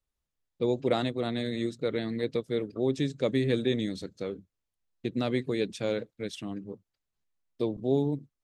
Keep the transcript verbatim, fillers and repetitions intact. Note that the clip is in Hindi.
तो वो पुराने पुराने यूज़ कर रहे होंगे, तो फिर वो चीज़ कभी हेल्दी नहीं हो सकता, कितना भी कोई अच्छा रेस्टोरेंट हो। तो वो